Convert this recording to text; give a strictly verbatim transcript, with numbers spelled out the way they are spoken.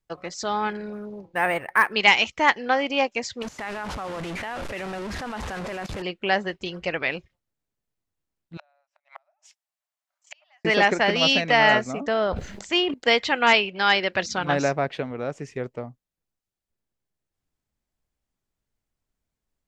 Lo que son, a ver, ah, mira, esta no diría que es mi saga favorita, pero me gustan bastante las películas de Tinkerbell, de Esas las creo que nomás hay animadas, haditas y ¿no? todo. Sí, de hecho no hay, no hay de No hay personas. live action, ¿verdad? Sí, es cierto.